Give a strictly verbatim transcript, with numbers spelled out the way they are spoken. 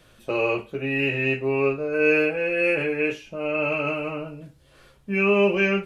of tribulation, you will